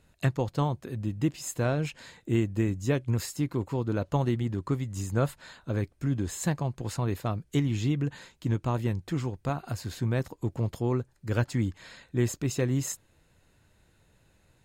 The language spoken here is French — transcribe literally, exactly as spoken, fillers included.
importante des dépistages et des diagnostics au cours de la pandémie de covid dix-neuf, avec plus de cinquante pour cent des femmes éligibles qui ne parviennent toujours pas à se soumettre au contrôle gratuit. Les spécialistes